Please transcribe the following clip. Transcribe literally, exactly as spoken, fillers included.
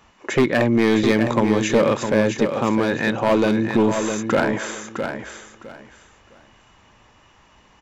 Trick Eye Museum, Commercial Affairs Department, and Holland Grove Drive.